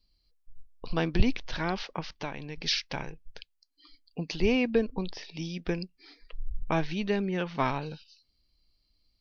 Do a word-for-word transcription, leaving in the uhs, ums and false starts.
Und mein Blick traf auf deine Gestalt, und Leben und Lieben war wieder mir Wahl.